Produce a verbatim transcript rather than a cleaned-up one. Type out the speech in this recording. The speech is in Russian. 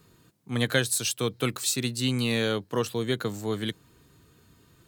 Мне кажется, что только в середине прошлого века в Великобритании